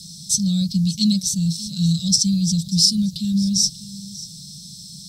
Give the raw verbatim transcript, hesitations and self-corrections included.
D S L R, it could be M X F, uh, all series of prosumer cameras.